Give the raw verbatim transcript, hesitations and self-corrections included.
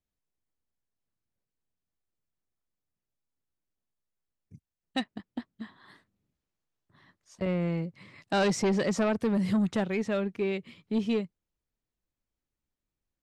Sí. Ay, sí, esa, esa parte me dio mucha risa porque dije,